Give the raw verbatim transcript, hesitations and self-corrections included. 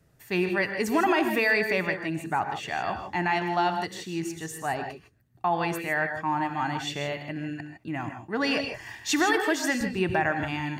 favorite, is one of my very favorite things about the show. And I love that she's just like always there calling him on his shit. And, you know, really, she really pushes him to be a better man.